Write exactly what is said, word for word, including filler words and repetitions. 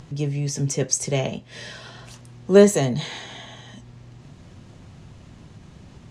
give you some tips today. Listen,